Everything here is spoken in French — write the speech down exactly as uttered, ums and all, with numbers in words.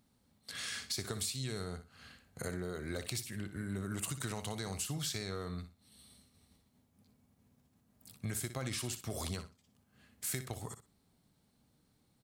C'est comme si euh, le, la question, le, le truc que j'entendais en dessous, c'est euh, ne fais pas les choses pour rien. Fais pour